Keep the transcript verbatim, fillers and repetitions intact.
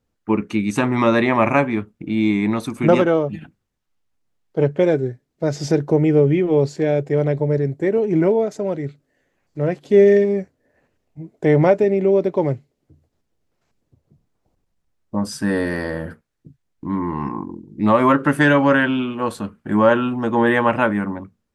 porque quizás me mataría más rápido y no No, sufriría. pero, pero espérate, vas a ser comido vivo, o sea, te van a comer entero y luego vas a morir. No es que te maten y luego te comen. Entonces, mm, no, igual prefiero por el oso. Igual me comería más rápido, hermano.